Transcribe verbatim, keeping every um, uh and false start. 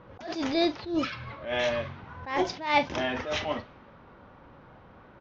Ó ti dé two. É. thirty five. É, second.